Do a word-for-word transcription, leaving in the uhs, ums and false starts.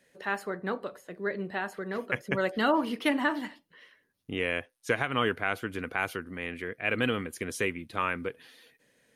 password notebooks, like written password notebooks. And we're like, no, you can't have that. Yeah. So having all your passwords in a password manager, at a minimum, it's going to save you time. But